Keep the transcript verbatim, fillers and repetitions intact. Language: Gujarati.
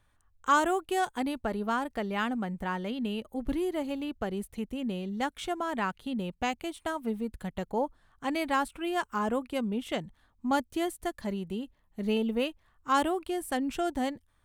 આરોગ્ય અને પરિવાર કલ્યાણ મંત્રાલયને ઉભરી રહેલી પરિસ્થિતિને લક્ષ્યમાં રાખીને પેકેજના વિવિધ ઘટકો અને રાષ્ટ્રીય આરોગ્ય મિશન, મધ્યસ્થ ખરીદી, રેલવે, આરોગ્ય સંશોધન